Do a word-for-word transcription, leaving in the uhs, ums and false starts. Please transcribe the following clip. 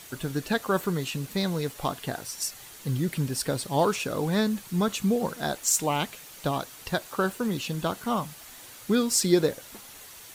of the Tech Reformation family of podcasts, and you can discuss our show and much more at slack dot tech reformation dot com. We'll see you there.